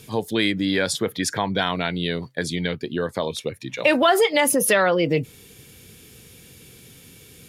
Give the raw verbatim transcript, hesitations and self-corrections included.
hopefully the uh, Swifties calm down on you as you note that you're a fellow Swiftie, Jill. It wasn't necessarily the